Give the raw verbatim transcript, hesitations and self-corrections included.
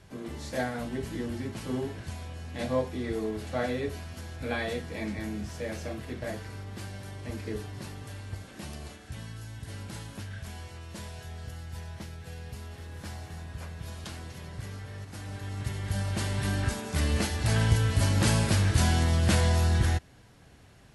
to share with you this tool. I hope you try it, like and, and share some feedback. Thank you.